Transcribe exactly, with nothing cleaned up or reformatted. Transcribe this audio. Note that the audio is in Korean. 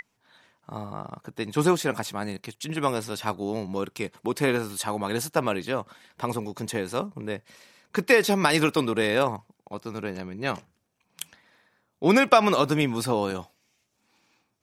어, 그때 조세호 씨랑 같이 많이 이렇게 찜질방에서 자고 뭐 이렇게 모텔에서도 자고 막 이랬었단 말이죠. 방송국 근처에서. 근데 그때 참 많이 들었던 노래예요. 어떤 노래냐면요. 오늘 밤은 어둠이 무서워요.